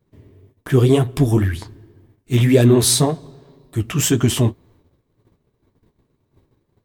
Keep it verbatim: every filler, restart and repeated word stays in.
plus rien pour lui, et lui annonçant que tout ce que son